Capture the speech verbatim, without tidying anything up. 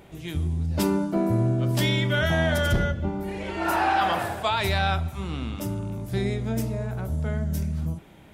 Youth, a fever, fever. I'm a fire, mm. Fever, yeah, I burn.